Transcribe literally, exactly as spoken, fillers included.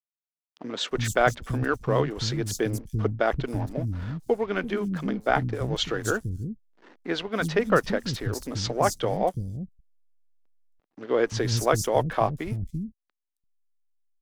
I'm going to switch back to Premiere Pro. You'll see it's been put back to normal. What we're going to do, coming back to Illustrator, is we're going to take our text here. We're going to select all. I'm going to go ahead and say select all, copy.